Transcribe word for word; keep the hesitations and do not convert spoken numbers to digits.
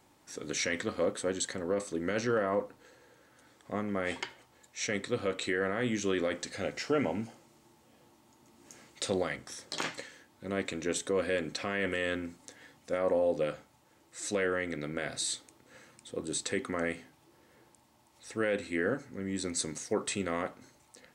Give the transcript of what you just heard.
so the shank of the hook. So I just kind of roughly measure out on my shank of the hook here, and I usually like to kind of trim them to length. And I can just go ahead and tie them in without all the flaring and the mess. So I'll just take my thread here. I'm using some fourteen aught